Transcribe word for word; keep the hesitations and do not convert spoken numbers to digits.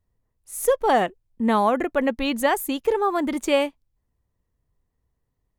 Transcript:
Super! நான் order பண்ண pizza சீக்கிரமா வந்துடுச்சே